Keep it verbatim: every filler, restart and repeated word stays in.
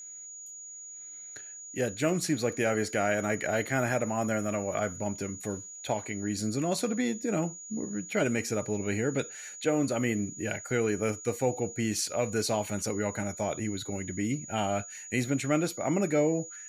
Yeah, Jones seems like the obvious guy, and I I kind of had him on there, and then I, I bumped him for talking reasons, and also to be, you know, we're trying to mix it up a little bit here. But Jones, I mean, yeah, clearly the the focal piece of this offense that we all kind of thought he was going to be, uh, and he's been tremendous. But I'm going to go